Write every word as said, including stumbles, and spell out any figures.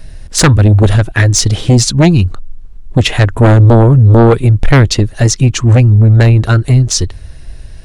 somebody would have answered his ringing, which had grown more and more imperative as each ring remained unanswered.